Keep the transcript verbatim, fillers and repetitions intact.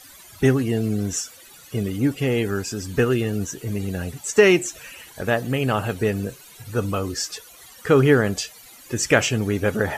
billions in the U K versus billions in the United States, that may not have been the most coherent discussion we've ever